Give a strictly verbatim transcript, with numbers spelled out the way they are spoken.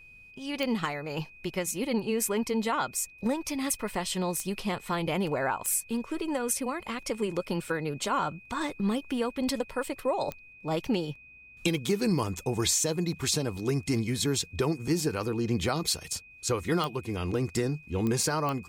You didn't hire me because you didn't use LinkedIn Jobs. LinkedIn has professionals you can't find anywhere else, including those who aren't actively looking for a new job, but might be open to the perfect role, like me. In a given month, over seventy percent of LinkedIn users don't visit other leading job sites. So if you're not looking on LinkedIn, you'll miss out on